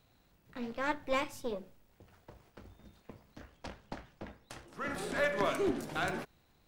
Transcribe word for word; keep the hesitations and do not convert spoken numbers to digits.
And God bless you. Prince Edward and